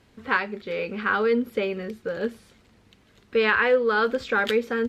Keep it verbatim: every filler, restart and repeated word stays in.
Packaging, how insane is this? But yeah, I love the strawberry scents.